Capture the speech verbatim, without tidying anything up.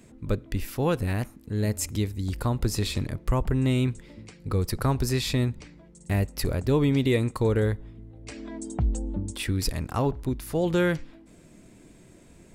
But before that, let's give the composition a proper name. Go to composition, add to Adobe Media Encoder, choose an output folder,